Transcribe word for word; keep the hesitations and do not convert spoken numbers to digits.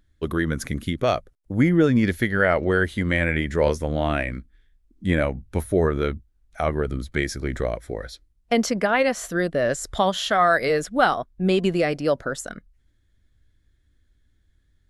agreements can keep up. We really need to figure out where humanity draws the line, you know, before the algorithms basically draw it for us. And to guide us through this, Paul Shar is, well, maybe the ideal person.